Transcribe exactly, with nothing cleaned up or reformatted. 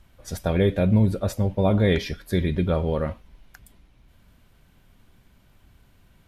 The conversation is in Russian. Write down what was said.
составляет одну из основополагающих целей Договора.